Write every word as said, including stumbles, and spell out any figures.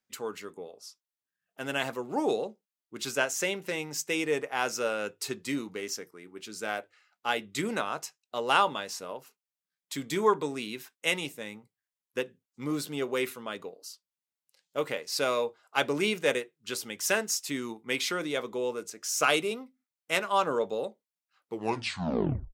towards your goals. And then I have a rule, which is that same thing stated as a to-do, basically, which is that I do not allow myself to do or believe anything that moves me away from my goals. Okay, so I believe that it just makes sense to make sure that you have a goal that's exciting and honorable. But once you